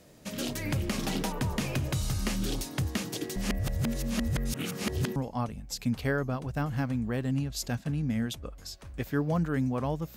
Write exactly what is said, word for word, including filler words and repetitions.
Audience can care about without having read any of Stephenie Meyer's books. If you're wondering what all the